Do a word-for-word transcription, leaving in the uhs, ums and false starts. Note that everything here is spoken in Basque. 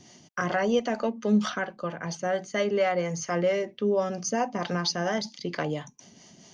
Arraietako punk hardcore azaltzailearen zaletuontzat arnasa da Estricalla.